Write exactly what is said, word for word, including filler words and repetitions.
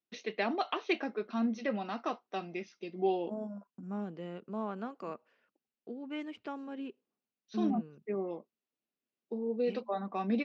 してて、あんま汗かく感じでもなかったんですけど。ああ、まあね、まあ、なんか、欧米の人あんまりうそうなんでん。すよ。欧米とえ。かなんかアメリ